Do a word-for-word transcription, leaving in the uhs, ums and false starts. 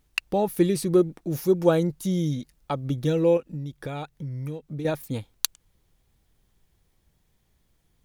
Pon felix hufebwai nti abegin lɔ nika nyo be afɛn.